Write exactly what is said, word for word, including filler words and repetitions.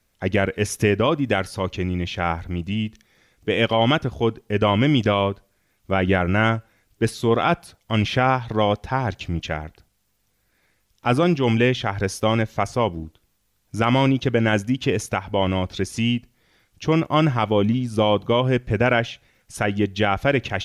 اگر استعدادی در ساکنین شهر میدید به اقامت خود ادامه میداد و اگر نه به سرعت آن شهر را ترک میکرد. از آن جمله شهرستان فسا بود. زمانی که به نزدیک استحبانات رسید، چون آن حوالی زادگاه پدرش سید جعفر